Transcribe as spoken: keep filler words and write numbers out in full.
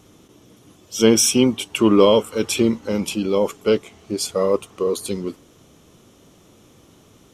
They seemed to laugh at him, and he laughed back, his heart bursting within him.